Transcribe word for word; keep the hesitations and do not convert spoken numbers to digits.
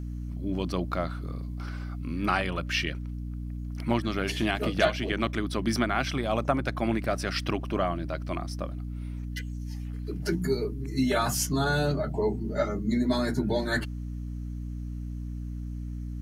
v úvodzovkách najlepšie. Možno, že ešte nejakých no, ďalších jednotlivcov by sme našli, ale tam je tá komunikácia štruktúrálne takto nastavená. Tak jasné, ako minimálne tu bol nejaký